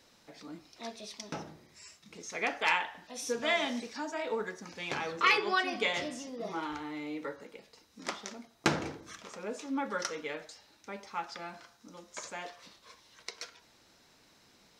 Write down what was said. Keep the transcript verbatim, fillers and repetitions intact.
Actually. I just want some. Okay, so I got that. I so then, it. because I ordered something, I was able I to get to my birthday gift. You want to show them? Okay, so this is my birthday gift by Tatcha. Little set.